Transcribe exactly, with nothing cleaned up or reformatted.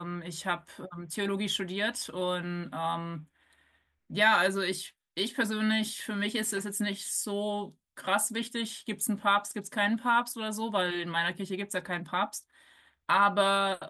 Ähm, ich habe ähm, Theologie studiert und ähm, ja, also ich, ich persönlich, für mich ist es jetzt nicht so krass wichtig, gibt es einen Papst, gibt es keinen Papst oder so, weil in meiner Kirche gibt es ja keinen Papst. Aber